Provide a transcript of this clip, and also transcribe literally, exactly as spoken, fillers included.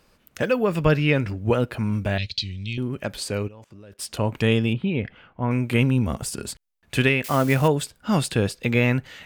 Hello everybody and welcome back to a new episode of Let's Talk Daily here on Gaming Masters. Today I'm your host, House Thirst again,